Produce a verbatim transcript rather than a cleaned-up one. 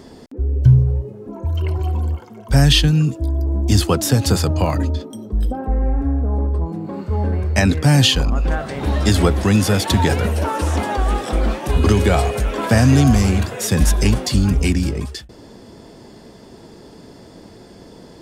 Passion is what sets us apart. And passion is what brings us together. Brugal, family made since eighteen eighty-eight.